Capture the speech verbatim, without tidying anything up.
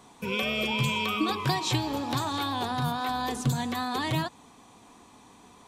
मका सुहास मनारा